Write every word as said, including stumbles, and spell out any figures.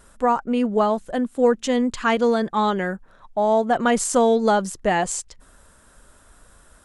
brought me wealth and fortune, title and honor, all that my soul loves best.